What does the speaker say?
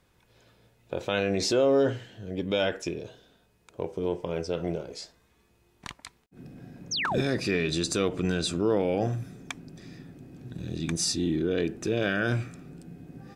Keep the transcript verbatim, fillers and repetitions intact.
If I find any silver, I'll get back to you. Hopefully we'll find something nice. Okay, just open this roll. As you can see right there,